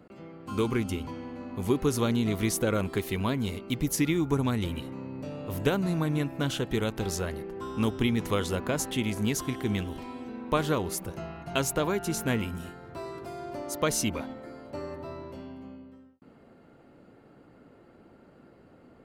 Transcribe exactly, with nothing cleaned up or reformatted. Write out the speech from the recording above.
Добрый день. Вы позвонили в ресторан «Кофемания» и пиццерию «Бармалини». В данный момент наш оператор занят, но примет ваш заказ через несколько минут. Пожалуйста, оставайтесь на линии. Спасибо.